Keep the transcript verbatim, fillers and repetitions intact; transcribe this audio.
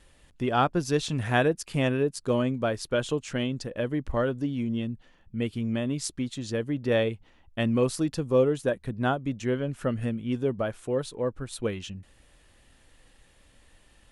The opposition had its candidates going by special train to every part of the Union, making many speeches every day, and mostly to voters that could not be driven from him either by force or persuasion.